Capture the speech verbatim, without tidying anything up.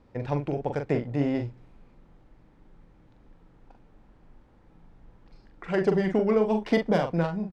ยังทำตัวปกติดีใครจะไปรู้แล้วเขาคิดแบบนั้น